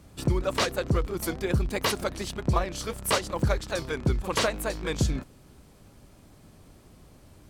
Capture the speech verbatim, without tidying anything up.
Nur in der Freizeit Rappel sind deren Texte verglichen mit meinen Schriftzeichen auf Kalksteinwänden von Steinzeitmenschen.